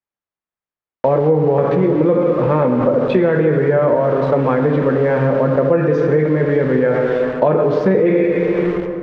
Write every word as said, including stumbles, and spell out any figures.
और वो बहुत ही मतलब हाँ अच्छी गाड़ी है भैया, और उसका माइलेज बढ़िया है, और डबल डिस्क ब्रेक में भी है भैया, और उससे एक